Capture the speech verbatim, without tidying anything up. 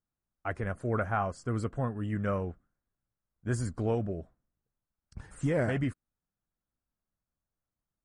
I can afford a house. There was a point where you know this is global. Yeah. Maybe